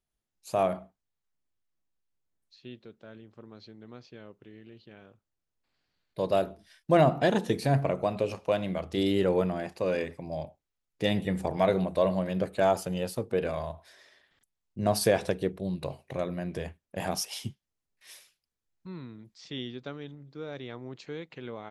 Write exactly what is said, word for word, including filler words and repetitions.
¿sabes? Sí, total, información demasiado privilegiada. Total. Bueno, hay restricciones para cuánto ellos pueden invertir o bueno, esto de como tienen que informar como todos los movimientos que hacen y eso, pero no sé hasta qué punto realmente es así. Hmm, sí, yo también dudaría mucho de que lo